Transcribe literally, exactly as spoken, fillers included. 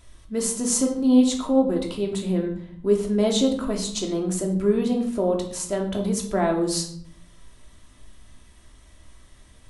Mister Sidney H. Corbett came to him with measured questionings and brooding thought stamped on his brows.